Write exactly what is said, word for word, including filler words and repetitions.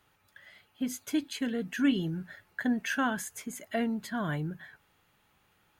His titular dream contrasts his own time